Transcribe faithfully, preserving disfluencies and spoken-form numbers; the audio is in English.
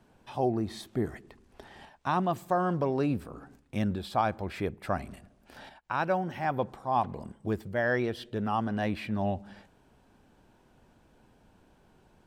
Holy Spirit. I'm a firm believer in discipleship training. I don't have a problem with various denominational